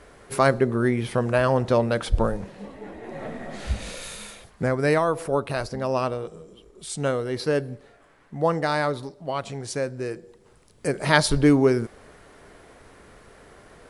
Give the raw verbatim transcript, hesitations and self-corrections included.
Five degrees from now until next spring. Now, they are forecasting a lot of snow. They said, one guy I was watching said that it has to do with